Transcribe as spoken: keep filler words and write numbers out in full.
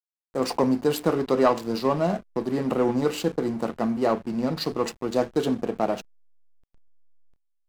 Els comitès territorials de zona podrien reunir-se per intercanviar opinions sobre els projectes en preparació.